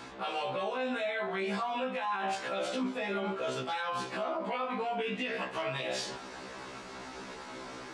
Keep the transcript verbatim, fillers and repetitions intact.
I'm gonna go in there, rehome the guides, custom fit them, because the valves that come are probably gonna be different from this.